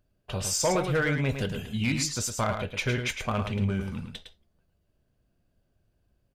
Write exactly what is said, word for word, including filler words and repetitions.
a solitary method used to spark a church planting movement.